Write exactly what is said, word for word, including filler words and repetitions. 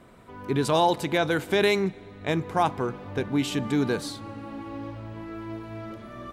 It is altogether fitting and proper that we should do this.